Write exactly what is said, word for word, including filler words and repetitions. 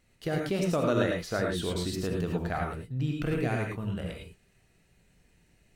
che ha chiesto ad Alexa, il suo assistente vocale, di pregare con lei.